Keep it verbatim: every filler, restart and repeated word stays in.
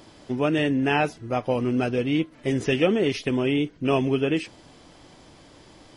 عنوان نظم و قانونمداری انسجام اجتماعی نامگذاری